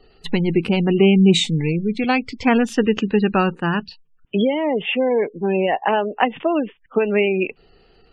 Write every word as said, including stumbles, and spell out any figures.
when you became a lay missionary. Would you like to tell us a little bit about that? Yeah, sure, Maria. Um, I suppose when we